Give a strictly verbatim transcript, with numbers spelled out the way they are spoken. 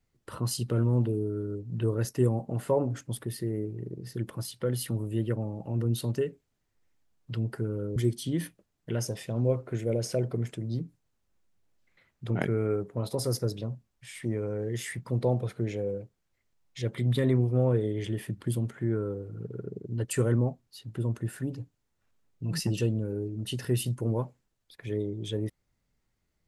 principalement de, de rester en, en forme. Je pense que c'est, c'est le principal si on veut vieillir en, en bonne santé. Donc, euh, objectif, là, ça fait un mois que je vais à la salle, comme je te le dis. Donc, Ouais. euh, pour l'instant, ça se passe bien. Je suis, euh, je suis content parce que je- j'applique bien les mouvements et je les fais de plus en plus euh, naturellement. C'est de plus en plus fluide. Donc, c'est déjà une, une petite réussite pour moi parce que j'ai- j'avais